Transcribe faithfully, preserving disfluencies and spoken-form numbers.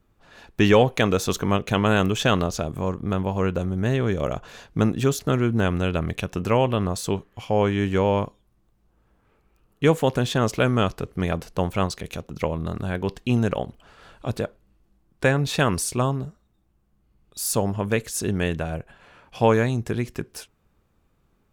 bejakande så ska man, kan man ändå känna så här, var, men vad har det där med mig att göra? Men just när du nämner det där med katedralerna så har ju jag jag har fått en känsla i mötet med de franska katedralerna när jag gått in i dem. Att jag, den känslan som har växt i mig där har jag inte riktigt